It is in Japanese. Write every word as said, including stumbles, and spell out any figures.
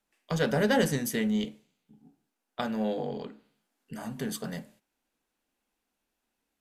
あ、じゃあ誰々先生に、あの、なんていうんですかね。